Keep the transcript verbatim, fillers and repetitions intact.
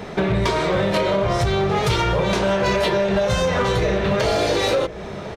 Mis sueños, una revelación que muere.